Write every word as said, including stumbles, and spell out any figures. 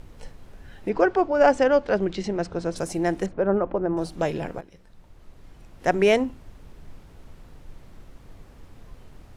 Mi cuerpo puede hacer otras muchísimas cosas fascinantes, pero no podemos bailar ballet. También